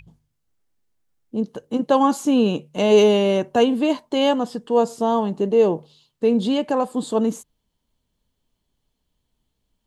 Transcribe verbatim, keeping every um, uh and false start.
Ent- Então, assim, é, tá invertendo a situação, entendeu? Tem dia que ela funciona em